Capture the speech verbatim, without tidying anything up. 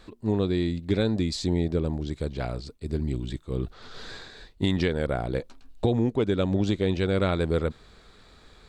uno dei grandissimi della musica jazz e del musical in generale, comunque della musica in generale verrebbe.